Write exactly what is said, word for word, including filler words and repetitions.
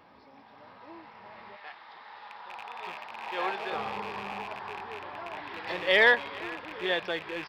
Yeah, what is it? An air? Yeah, it's like it's